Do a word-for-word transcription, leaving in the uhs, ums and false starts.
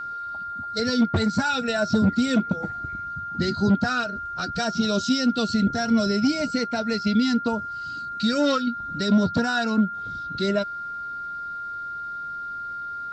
Era impensable hace un tiempo de juntar a casi doscientos internos de diez establecimientos que hoy demostraron que la